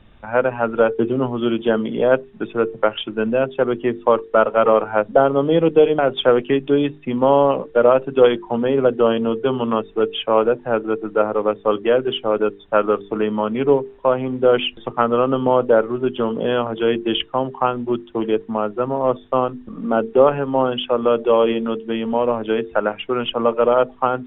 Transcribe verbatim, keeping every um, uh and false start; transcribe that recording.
هر حضرت بدون حضور جمعیت به صورت پخش زنده از شبکه فارس برقرار هست. برنامه رو داریم از شبکه دوی سیما قرائت دعای کمیل و دعای نوزده مناسبت شهادت حضرت زهرا و سالگرد شهادت سردار سلیمانی رو خواهیم داشت. سخنران ما در روز جمعه حاجی دشکام خواهند بود، تولیت معظم آستان. مداح ما انشالله دعای ندبه ما رو حاجی سلحشور انشالله قرائت خواهند